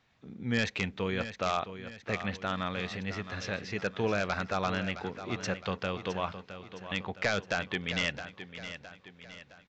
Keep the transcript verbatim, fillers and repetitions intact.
myöskin tuijottaa teknistä analyysiä, niin sittenhän se, siitä tulee vähän tällainen niin kuin itse toteutuva niin kuin käyttäytyminen.